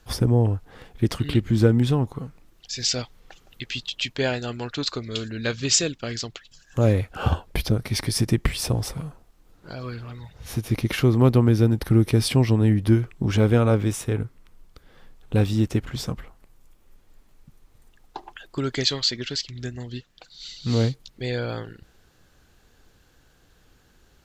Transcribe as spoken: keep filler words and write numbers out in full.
forcément les trucs mmh. les plus amusants, quoi. C'est ça. Et puis tu, tu perds énormément de choses comme euh, le lave-vaisselle, par exemple. Ouais. Oh, putain, qu'est-ce que c'était puissant, ça. Ah ouais, vraiment. C'était quelque chose. Moi, dans mes années de colocation, j'en ai eu deux où j'avais un lave-vaisselle. La vie était plus simple. La colocation, c'est quelque chose qui me donne envie. Ouais. Mais... Euh...